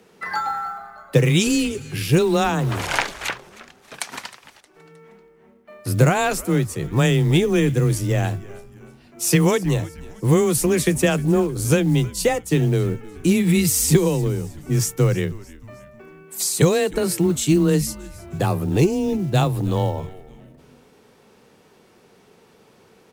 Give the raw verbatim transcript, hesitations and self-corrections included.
Три желания. Здравствуйте, мои милые друзья! Сегодня вы услышите одну замечательную и веселую историю. Все это случилось давным-давно.